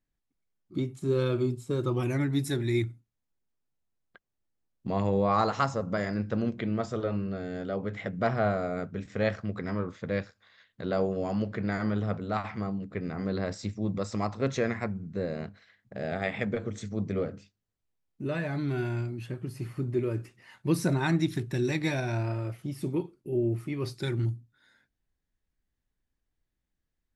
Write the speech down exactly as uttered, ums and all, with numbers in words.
بيتزا بيتزا، طب هنعمل بيتزا بالايه؟ ما هو على حسب بقى، يعني انت ممكن مثلا آه، لو بتحبها بالفراخ ممكن نعمل بالفراخ. لو ممكن نعملها باللحمة ممكن نعملها سي فود، بس ما اعتقدش يعني حد آه، آه، هيحب ياكل سي فود دلوقتي. لا يا عم، مش هاكل سي فود دلوقتي. بص انا عندي في التلاجة في سجق وفي بسطرمة.